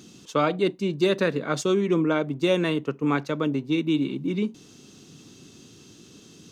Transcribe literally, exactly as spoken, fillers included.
so a ƴetti jeetati a sowi ɗum laabi jeenayi to tuma caɓanɗe jeeɗiɗi e ɗiɗi